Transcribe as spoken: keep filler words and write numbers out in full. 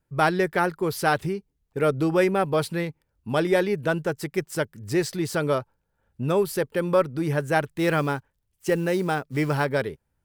बाल्यकालको साथी र दुबईमा बस्ने मलयाली दन्तचिकित्सक जेस्लीसँग नौ सेप्टेम्बर दुई हजार तेह्रमा चेन्नईमा विवाह गरे।